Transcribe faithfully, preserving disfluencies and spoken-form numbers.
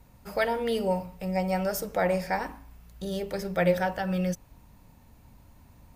mejor amigo engañando a su pareja y pues su pareja también es